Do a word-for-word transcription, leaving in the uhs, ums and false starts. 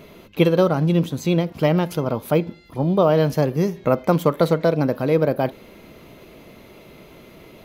கிட்டத்தட்ட ஒரு அஞ்சு நிமிஷம் சீனை கிளைமேக்ஸில் வர ஃபைட் ரொம்ப வயலன்ஸாக இருக்குது. ரத்தம் சொட்ட சொட்டாக இருக்குது அந்த கலைவரை காட்